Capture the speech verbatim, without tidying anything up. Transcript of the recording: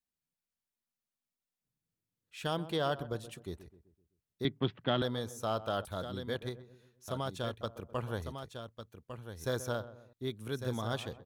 شام کے آٹھ بج چکے تھے۔ ایک پستکالیہ میں سات آٹھ آدمی بیٹھے سماچار پتر پڑھ رہے تھے۔ سہسا ایک ورد مہاشے